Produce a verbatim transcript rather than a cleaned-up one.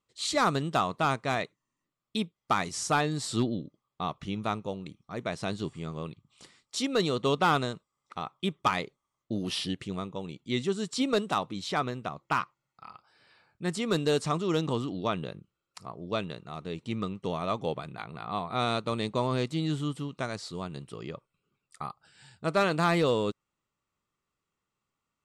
厦门岛大概一百三十五啊平方公里啊，一百三十五平方公里。金门有多大呢？啊，一百五十平方公里，也就是金门岛比厦门岛大啊。那金门的常住人口是五万人啊，五万人啊，对，金门大到五万人啦啊。啊，当年观光业经济输出大概十万人左右啊。那当然它还有